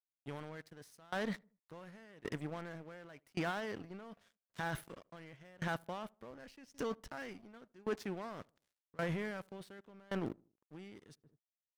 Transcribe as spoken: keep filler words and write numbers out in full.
You want to wear it to the side? Go ahead. If you want to wear like T I, you know, half on your head, half off, bro, that shit's still tight. You know, do what you want. Right here at Full Circle, man, we